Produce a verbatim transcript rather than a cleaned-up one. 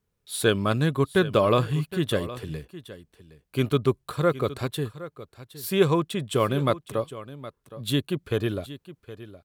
ସେମାନେ ଗୋଟେ ଦଳ ହେଇକି ଯାଇଥିଲେ, କିନ୍ତୁ ଦୁଃଖର କଥା ଯେ ସିଏ ହଉଚି ଜଣେ ମାତ୍ର ଯିଏକି ଫେରିଲା ।